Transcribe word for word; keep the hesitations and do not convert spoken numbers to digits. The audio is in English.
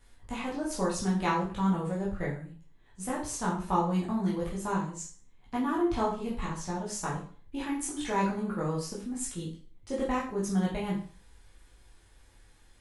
The Headless Horseman galloped on over the prairie, Zeb Stump following only with his eyes, and not until he had passed out of sight behind some straggling groves of mesquite did the backwoodsman abandon